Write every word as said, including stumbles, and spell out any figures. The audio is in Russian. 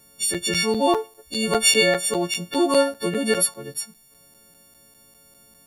все тяжело и вообще все очень туго, то люди расходятся.